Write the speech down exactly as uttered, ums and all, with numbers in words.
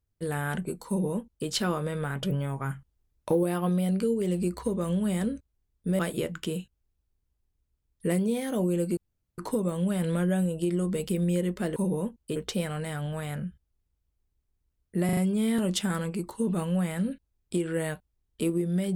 laro kikopo i cawa me mato nyuka. Oweko mingi owilo kikopo angwen me itgi. Lanyero owilo kikopo angwen ma rangigi lube ki miti pa kikopo i lutinone angwen. Lanyero ocano kikopo angwen i rek i wi meja